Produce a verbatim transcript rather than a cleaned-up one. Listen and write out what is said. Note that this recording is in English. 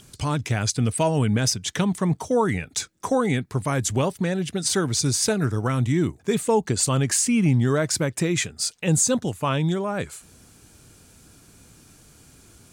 Podcast and the following message come from Corient. Corient provides wealth management services centered around you. They focus on exceeding your expectations and simplifying your life.